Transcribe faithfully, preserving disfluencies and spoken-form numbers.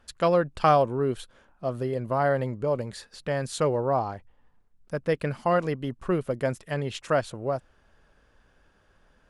discolored tiled roofs of the environing buildings stand so awry that they can hardly be proof against any stress of weather.